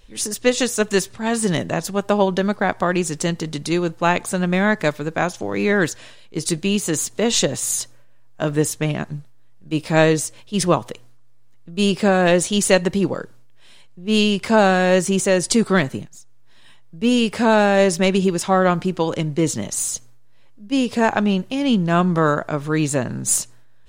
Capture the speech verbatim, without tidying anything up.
You're suspicious of this president. That's what the whole Democrat Party's attempted to do with blacks in America for the past four years, is to be suspicious of this man because he's wealthy, because he said the P word, because he says two Corinthians, because maybe he was hard on people in business, because, I mean, any number of reasons